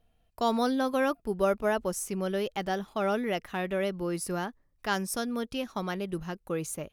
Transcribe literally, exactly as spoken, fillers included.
কমলনগৰক পূবৰ পৰা পশ্চিমলৈ এডাল সৰল ৰেখাৰ দৰে বৈ যোৱা কাঞ্চনমতীয়ে সমানে দুভাগ কৰিছে